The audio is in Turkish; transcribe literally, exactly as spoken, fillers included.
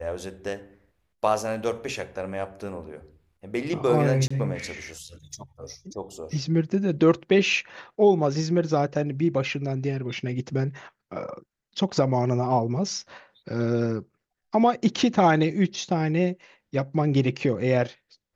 veya özetle bazen hani dört beş aktarma yaptığın oluyor. Yani belli bir bölgeden çıkmamaya Aynen. çalışıyorsun zaten. Çok zor. Çok zor. İzmir'de de dört beş olmaz. İzmir zaten bir başından diğer başına gitmen e, çok zamanını almaz. E, Ama iki tane, üç tane yapman gerekiyor eğer